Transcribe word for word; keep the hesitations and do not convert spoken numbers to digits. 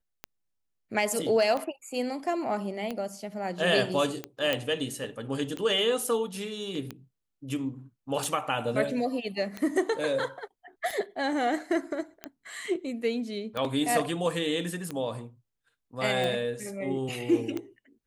Mas o, o Sim. elfo em si nunca morre, né? Igual você tinha falado, de É, velhice. pode. É, de velhice. é, Ele pode morrer de doença ou de, de morte matada, Morte né? morrida. É. Aham. Entendi. Alguém, se alguém morrer eles, eles morrem. É, Mas verdade. o.